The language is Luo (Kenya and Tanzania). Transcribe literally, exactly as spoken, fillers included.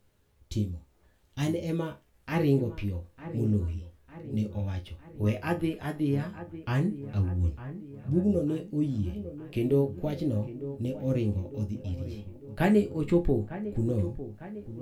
timo, an ema aringo piyo moloyi, ne owacho. We adhi adhiya an awuon. Bugno ne oyie kendo kwachno ne oringo odhi iri. Kane ochopo kuno,